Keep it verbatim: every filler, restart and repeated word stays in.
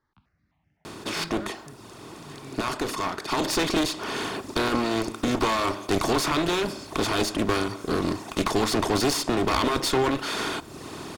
Stück nachgefragt. Hauptsächlich ähm, über den Großhandel, das heißt über ähm, die großen Grossisten, über Amazon.